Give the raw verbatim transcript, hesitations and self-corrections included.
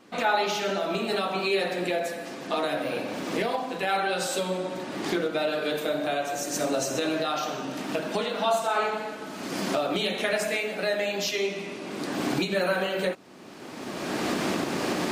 Radikálisan a mindennapi életünket a remény. Jó? Tehát erről lesz szó, körülbelül ötven perc, azt hiszem lesz az előadásom. Tehát hogyan használjuk, uh, mi a keresztény reménység, miben reménykedünk.